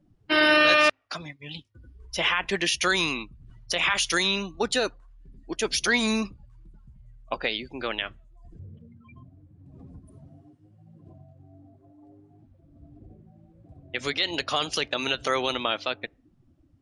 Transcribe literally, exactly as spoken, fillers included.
Let's come here, Millie. Say hi to the stream. Say hi, stream. What's up? What's up, stream? Okay, you can go now. If we get into conflict, I'm gonna throw one of my fucking